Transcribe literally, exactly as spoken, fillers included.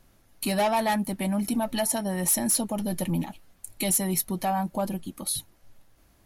Quedaba la antepenúltima plaza de descenso por determinar, que se disputaba en cuatro equipos.